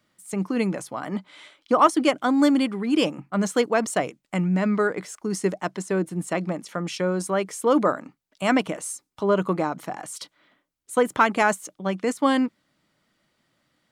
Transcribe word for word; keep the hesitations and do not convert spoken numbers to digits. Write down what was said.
including this one. You'll also get unlimited reading on the Slate website and member-exclusive episodes and segments from shows like Slow Burn, Amicus, Political Gabfest. Slate's podcasts like this one,